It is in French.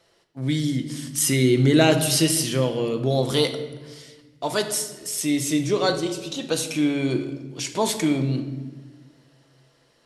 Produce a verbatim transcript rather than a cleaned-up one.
Oui, c'est mais là, tu sais, c'est genre euh, bon en vrai en fait, c'est c'est dur à expliquer parce que je pense que